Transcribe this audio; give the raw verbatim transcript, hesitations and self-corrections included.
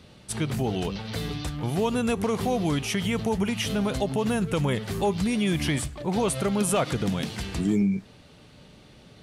баскетболу. Вони не приховують, що є публічними опонентами, обмінюючись гострими закидами. Він